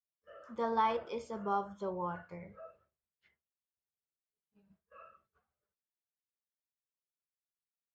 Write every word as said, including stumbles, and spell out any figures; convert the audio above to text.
The light is above the water.